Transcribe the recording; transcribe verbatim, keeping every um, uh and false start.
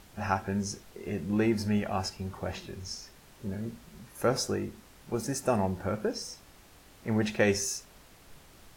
happens, it leaves me asking questions. You know, firstly, was this done on purpose? In which case,